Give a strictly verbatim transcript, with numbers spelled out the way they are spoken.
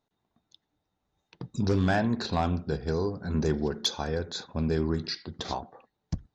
The men climbed the hill, and they were tired when they reached the top.